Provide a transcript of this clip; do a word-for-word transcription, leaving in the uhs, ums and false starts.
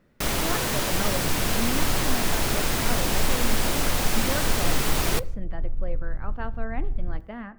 Synthetic flavor, alfalfa or anything like that.